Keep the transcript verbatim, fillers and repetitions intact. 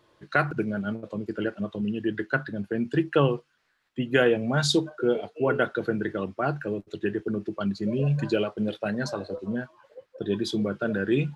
dekat dengan anatomi, kita lihat anatominya dia dekat dengan ventricle tiga yang masuk ke aqueduct ke ventricle empat. Kalau terjadi penutupan di sini, gejala penyertanya salah satunya terjadi sumbatan dari